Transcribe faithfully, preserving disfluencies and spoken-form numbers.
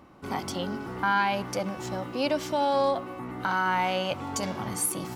thirteen. I didn't feel beautiful. I didn't want to see